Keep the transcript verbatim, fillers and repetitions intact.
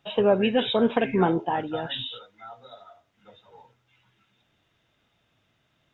La seva vida són fragmentàries.